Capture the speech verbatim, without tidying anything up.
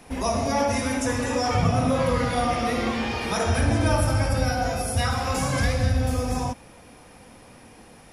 బహుగా దీవించండి, వారి పనుల్లో తోడుగా ఉండి మరి మెండుగా సంఘ సేవలో